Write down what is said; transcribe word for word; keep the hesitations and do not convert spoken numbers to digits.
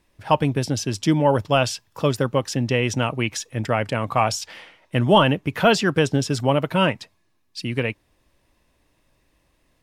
helping businesses do more with less, close their books in days, not weeks, and drive down costs. And one, because your business is one of a kind. So you get a